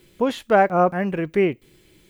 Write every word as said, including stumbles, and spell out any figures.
push back up and repeat.